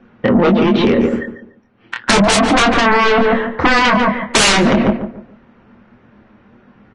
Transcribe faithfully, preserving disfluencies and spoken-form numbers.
Then would you choose? I want to know for you. Please,